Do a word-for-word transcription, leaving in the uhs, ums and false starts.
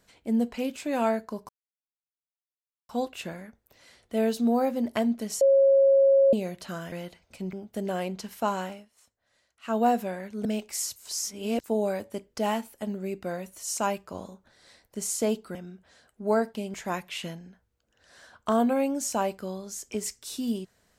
In the patriarchal culture, there is more of an emphasis on time than the nine to five. However, makes for the death and rebirth cycle, the sacred working traction. Honoring cycles is key